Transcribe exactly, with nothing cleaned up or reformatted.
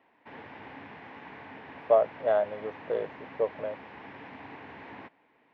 Var yani yurtta yaşıyor çok net.